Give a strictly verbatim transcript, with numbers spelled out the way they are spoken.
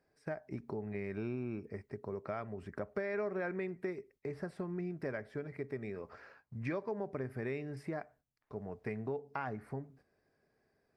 sea, y con él este, colocaba música. Pero realmente esas son mis interacciones que he tenido. Yo como preferencia, como tengo iPhone,